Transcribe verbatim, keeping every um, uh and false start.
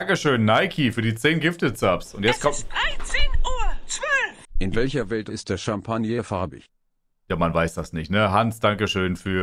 Dankeschön, Nike, für die zehn Gifted Subs. Und jetzt es kommt... ist achtzehn Uhr zwölf. In welcher Welt ist der Champagner farbig? Ja, man weiß das nicht, ne? Hans, Dankeschön für...